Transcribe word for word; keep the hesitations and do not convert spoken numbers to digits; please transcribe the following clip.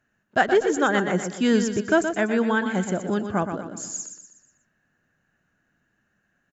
But this is not an excuse because everyone has their own problems.